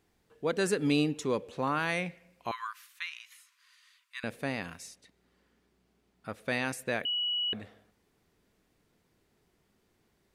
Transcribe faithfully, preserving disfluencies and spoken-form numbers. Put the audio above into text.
What does it mean to apply our faith in a fast? A fast that God